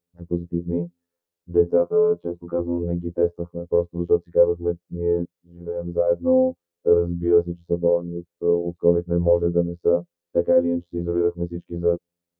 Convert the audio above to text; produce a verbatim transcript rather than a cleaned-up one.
най-позитивни. Децата, честно казвам, не ги тествахме, просто защото си казахме, ние живеем заедно, разбира се, че са болни от, от COVID, не може да не са. Така или иначе се изолирахме всички за